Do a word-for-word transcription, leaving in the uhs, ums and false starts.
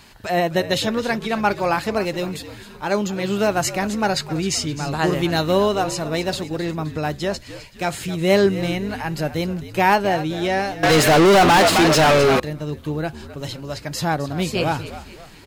Eh, de, Deixem-lo tranquil en Marcolaje perquè té uns, ara uns mesos de descans merescudíssim, el vale. coordinador del Servei de Socorrisme en Platges, que fidelment ens atén cada dia des de l'u de maig fins al trenta d'octubre, però deixem-lo descansar una mica, sí, va. Sí.